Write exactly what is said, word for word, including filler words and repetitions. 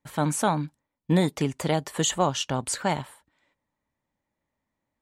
Stefansson, nytillträdd försvarsstabschef.